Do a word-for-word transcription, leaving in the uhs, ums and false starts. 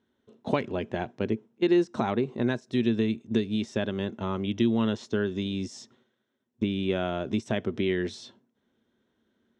quite like that, but it, it is cloudy, and that's due to the, the yeast sediment. Um, you do want to stir these the uh, these type of beers